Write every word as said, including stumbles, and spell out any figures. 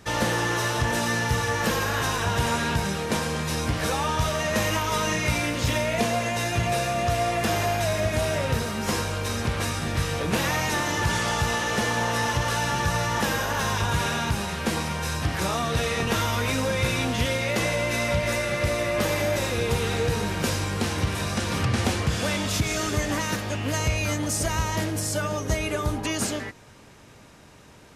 Play inside so they don't disappear.